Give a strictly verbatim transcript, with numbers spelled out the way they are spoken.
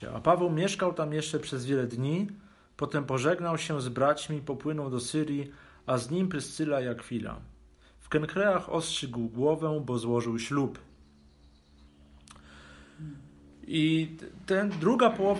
A Paweł mieszkał tam jeszcze przez wiele dni, potem pożegnał się z braćmi, popłynął do Syrii, a z nim Pryscyla i Akwila. W Kenkreach ostrzygł głowę, bo złożył ślub. I ten druga połowa